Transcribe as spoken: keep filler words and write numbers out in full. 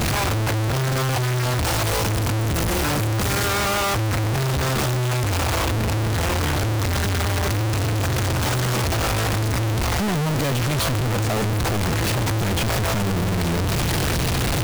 É difícil conversar com